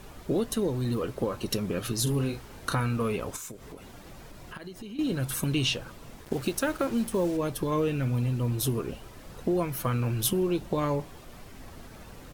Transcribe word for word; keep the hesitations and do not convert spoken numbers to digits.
Wote wawili walikuwa wakitembea vizuri kando ya ufukwe. Hadithi hii inatufundisha, ukitaka mtu au watu wawe na mwenendo mzuri, kuwa mfano mzuri kwao